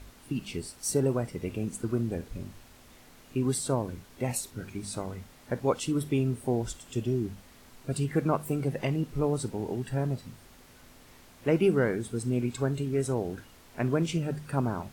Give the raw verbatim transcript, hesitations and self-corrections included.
features silhouetted against the window-pane. He was sorry, desperately sorry, at what she was being forced to do, but he could not think of any plausible alternative. Lady Rose was nearly twenty years old, and when she had come out,